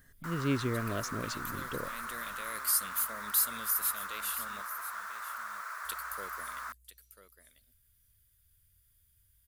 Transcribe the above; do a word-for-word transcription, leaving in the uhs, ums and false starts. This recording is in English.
It is easier and less noisy than Dora. Grinder and Ericsson formed some of the foundational programming.